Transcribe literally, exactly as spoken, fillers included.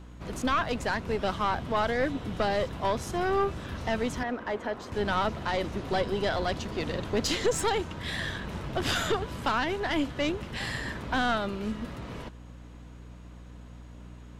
It's not exactly the hot water, but also every time I touch the knob, I lightly get electrocuted, which is like fine, I think. Um,